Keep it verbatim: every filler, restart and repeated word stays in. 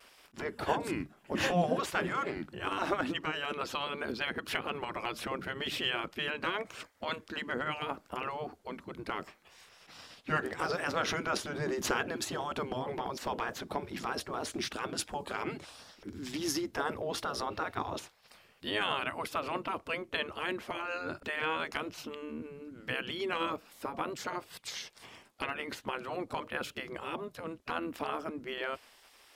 Willkommen und frohe Ostern, Jürgen. Ja, mein lieber Jan, das war eine sehr hübsche Anmoderation für mich hier. Vielen Dank und liebe Hörer, hallo und guten Tag. Jürgen, also erstmal schön, dass du dir die Zeit nimmst, hier heute Morgen bei uns vorbeizukommen. Ich weiß, du hast ein strammes Programm. Wie sieht dein Ostersonntag aus? Ja, der Ostersonntag bringt den Einfall der ganzen Berliner Verwandtschaft. Allerdings mein Sohn kommt erst gegen Abend und dann fahren wir